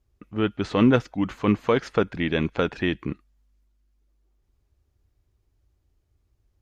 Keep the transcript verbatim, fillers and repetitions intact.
wird besonders gut von Volksvertretern vertreten.